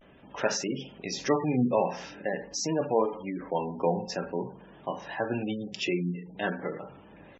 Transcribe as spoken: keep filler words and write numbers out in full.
Cressy is dropping me off at Singapore Yu Huang Gong Temple of Heavenly Jade Emperor.